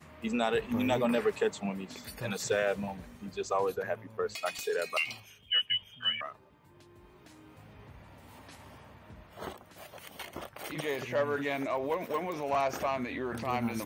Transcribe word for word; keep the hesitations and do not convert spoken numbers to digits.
He's not a, you're not gonna never catch him when he's in a sad moment. He's just always a happy person. I can say that about him. D J, it's Trevor again. Uh, when, when was the last time that you were timed in the